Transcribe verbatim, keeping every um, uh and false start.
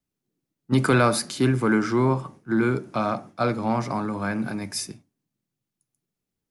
Nikolaus Kiel voit le jour le à Algrange en Lorraine annexée.